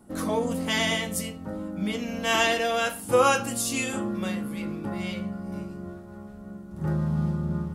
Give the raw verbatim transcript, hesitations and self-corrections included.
Cold hands at midnight, oh, I thought that you might remain.